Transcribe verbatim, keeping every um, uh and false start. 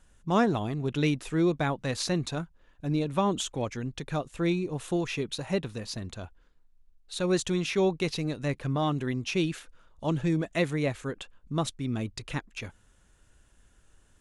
My line would lead through about their centre and the advanced squadron to cut three or four ships ahead of their centre, so as to ensure getting at their commander-in-chief, on whom every effort must be made to capture.